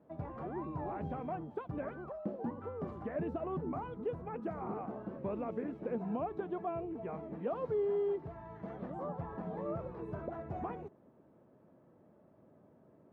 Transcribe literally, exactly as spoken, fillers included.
Ancaman capnek. Jadi salut Malkis Maja. Berlapis teh maja Jepang yang yummy.